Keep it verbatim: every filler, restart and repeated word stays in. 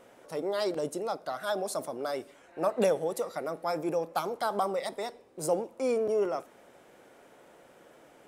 Thấy ngay đấy chính là cả hai mẫu sản phẩm này nó đều hỗ trợ khả năng quay video tám K ba mươi F P S giống y như là